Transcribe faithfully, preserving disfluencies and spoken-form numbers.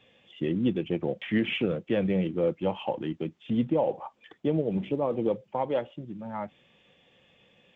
协议的这种趋势呢，奠定一个比较好的一个基调吧。因为我们知道这个巴布亚新几内亚